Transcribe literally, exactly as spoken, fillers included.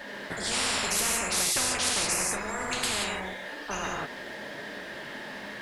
Yeah, exactly. Like, don't waste space. Like, the more we can uh,